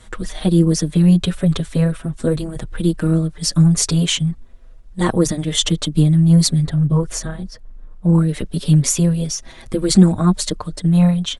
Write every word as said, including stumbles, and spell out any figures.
with Hetty was a very different affair from flirting with a pretty girl of his own station. That was understood to be an amusement on both sides, or if it became serious, there was no obstacle to marriage.